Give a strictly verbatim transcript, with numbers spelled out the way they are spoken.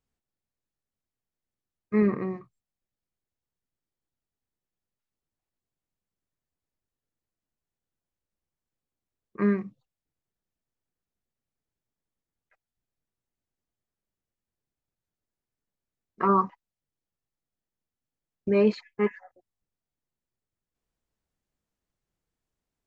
امم. امم. اه. ماشي حلو.